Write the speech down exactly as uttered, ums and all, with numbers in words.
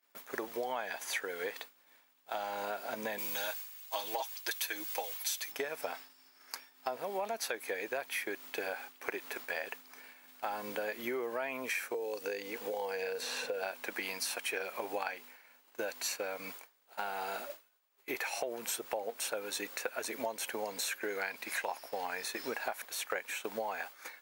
put a wire through it, uh, and then uh, I locked the two bolts together. I thought, well, that's okay, that should uh, put it to bed. And uh, you arrange for the wires uh, to be in such a, a way that um, uh, it holds the bolt, so as it as it wants to unscrew anti-clockwise, it would have to stretch the wire.